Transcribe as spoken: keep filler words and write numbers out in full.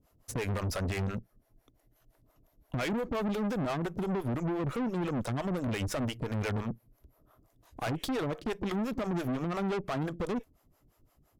செல்வம் சஞ்சயன். ஐரோப்பாவிலிருந்து நாடு திரும்ப விரும்புவர்கள் மேலும் தாமதங்களை சந்திக்க நேரிடும். ஐக்கிய ராச்சியத்திலிருந்து தமது விமானங்கள் பயணிப்பதை